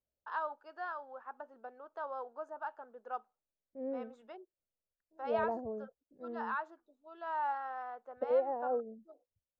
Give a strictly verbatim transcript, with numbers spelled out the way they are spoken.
بقى وكده، وحبت البنوته وجوزها بقى كان بيضربها. ما هي امم. مش بنت. فهي يا عاشت لهوي. طفولة امم. عاشت طفولة تمام. سيئة فما أوي.